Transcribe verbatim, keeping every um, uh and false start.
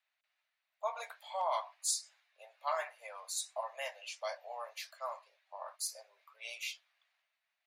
Public parks in Pine Hills are managed by Orange County Parks and Recreation.